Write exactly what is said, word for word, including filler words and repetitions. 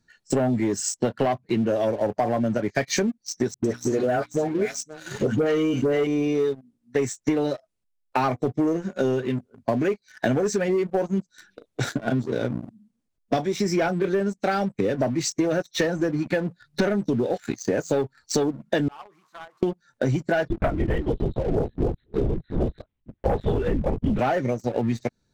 strongest uh, club in the our, our parliamentary faction. Still, still, still are strongest. They they they still are popular uh, in public. And what is very important, um, um, Babiš is younger than Trump. Yeah, Babiš still has chance that he can turn to the office. Yeah, so so and now he tried to uh, he tried to candidate also also, also important drivers of his